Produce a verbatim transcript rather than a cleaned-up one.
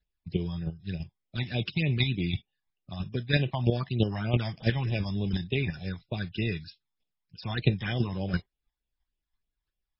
go on a, you know, I, I can maybe, uh, but then if I'm walking around, I, I don't have unlimited data. I have five gigs, so I can download all my